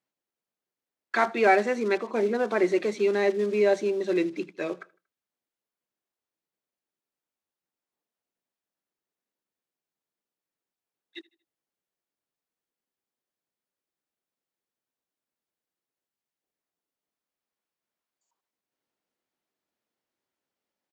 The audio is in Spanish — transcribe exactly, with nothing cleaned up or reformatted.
Capibaras encima de cocodrilo, me parece que sí, una vez vi un video así, me salió en TikTok.